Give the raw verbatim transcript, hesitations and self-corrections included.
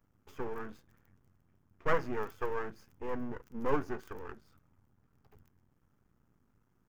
plesiosaurs, in mosasaurs.